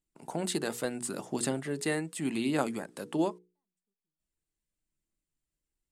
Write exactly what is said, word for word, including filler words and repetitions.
空气的分子互相之间距离要远得多。